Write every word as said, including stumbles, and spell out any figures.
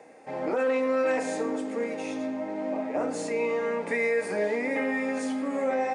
Learning lessons preached by unseen peers that is forever.